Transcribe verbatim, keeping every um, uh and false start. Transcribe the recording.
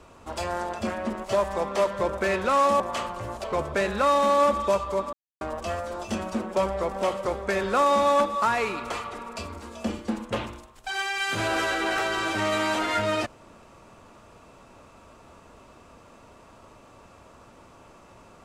Poco, poco pelo, poco pelo, poco. Poco, poco pelo, ay.